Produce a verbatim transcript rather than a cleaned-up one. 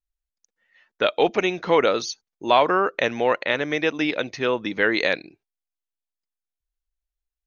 The opening codas, louder and more animatedly until the very end.